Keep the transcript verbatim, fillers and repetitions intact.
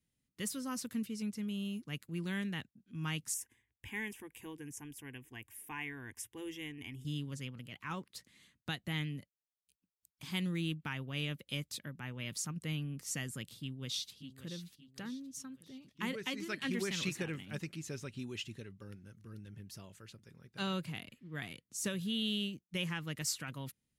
This was also confusing to me. Like, we learned that Mike's parents were killed in some sort of like fire or explosion, and he was able to get out. But then Henry, by way of it or by way of something, says like he wished he, he could have done something. He I, wished, I didn't like, understand he wished he could have. I think he says like he wished he could have burned them, burned them himself or something like that. Okay, right. So he, they have like a struggle